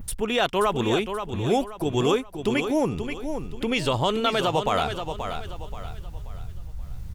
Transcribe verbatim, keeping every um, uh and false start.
পুলি আঁতৰাবলৈ মোক ক'বলৈ তুমি কোন? তুমি জহন্নামে যাব পাৰা।